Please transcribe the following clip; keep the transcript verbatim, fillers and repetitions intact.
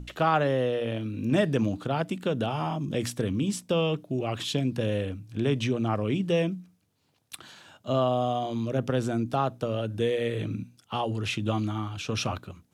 care nedemocratică, da, extremistă, cu accente legionaroide, uh, reprezentată de Aur și doamna Șoșoacă.